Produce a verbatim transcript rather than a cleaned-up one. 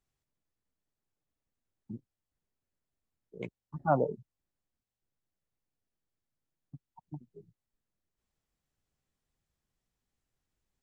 على ايه؟